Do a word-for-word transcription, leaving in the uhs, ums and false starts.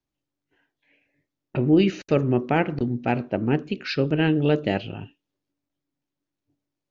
Avui forma part d'un parc temàtic sobre Anglaterra.